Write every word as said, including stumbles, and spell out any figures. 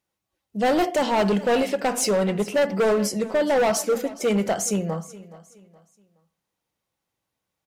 Valletta ħadu l-kwalifikazzjoni bi tliet gowls li kollha waslu fit-tieni taqsima.